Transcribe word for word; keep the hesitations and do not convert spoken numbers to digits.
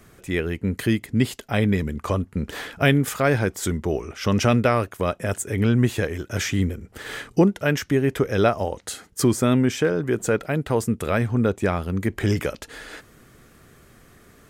Jährigen Krieg nicht einnehmen konnten. Ein Freiheitssymbol. Schon Jeanne d'Arc war Erzengel Michael erschienen. Und ein spiritueller Ort. Zu Saint-Michel wird seit eintausenddreihundert Jahren gepilgert.